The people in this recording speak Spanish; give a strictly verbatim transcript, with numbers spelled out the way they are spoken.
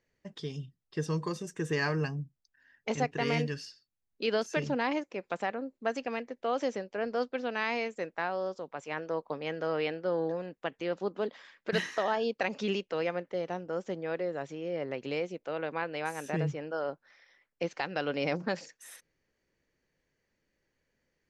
Aquí, que son cosas que se hablan entre Exactamente. ellos. Y dos Sí, personajes que pasaron, básicamente todo se centró en dos personajes sentados o paseando, comiendo, viendo un partido de fútbol, pero todo ahí tranquilito. Obviamente eran dos señores así de la iglesia y todo lo demás, no iban a andar sí, haciendo escándalo ni demás.